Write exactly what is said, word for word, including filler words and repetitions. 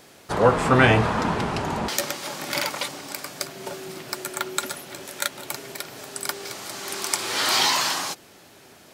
Works for me.